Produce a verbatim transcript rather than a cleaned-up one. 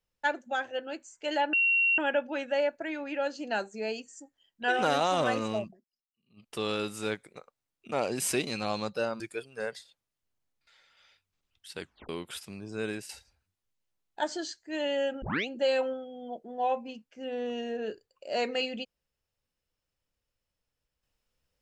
tarde barra noite, se calhar não era boa ideia para eu ir ao ginásio, é isso? Normalmente são mais Não, homens. não estou a dizer que não. Não, e sim, normalmente é a música as mulheres. Por isso é que eu costumo dizer isso. Achas que ainda é um, um hobby que é a maioria